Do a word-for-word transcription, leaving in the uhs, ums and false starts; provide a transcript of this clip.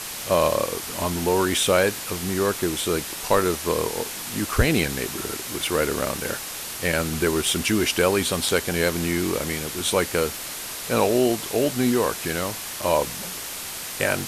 uh, on the Lower East Side of New York. It was like part of a Ukrainian neighborhood. It was right around there. And there were some Jewish delis on Second Avenue. I mean, it was like a an old, old New York, you know. Um, and